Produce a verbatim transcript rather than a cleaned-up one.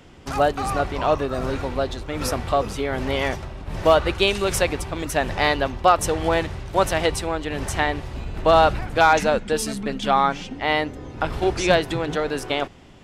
Legends, nothing other than League of Legends, maybe some pubs here and there. But the game looks like it's coming to an end. I'm about to win once I hit two hundred ten. But guys, uh, this has been John, and I hope you guys do enjoy this game.